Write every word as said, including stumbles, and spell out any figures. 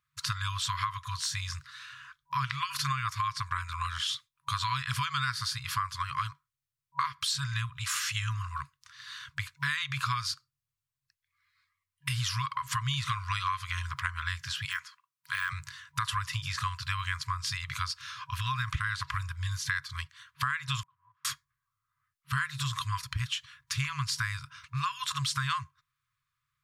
to nil, so have a good season. I'd love to know your thoughts on Brendan Rodgers, because I, if I'm a Leicester City fan tonight, I'm absolutely fuming with him. Be- A, because he's for me, he's going to write off a game in the Premier League this weekend. Um, that's what I think he's going to do against Man City, because of all them players that put in the minutes there tonight, Vardy doesn't come off. Vardy doesn't come off the pitch. Tielemans stays. Loads of them stay on.